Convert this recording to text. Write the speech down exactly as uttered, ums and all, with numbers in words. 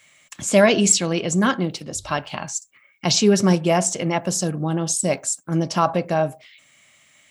Sarah Easterly is not new to this podcast, as she was my guest in episode one oh six on the topic of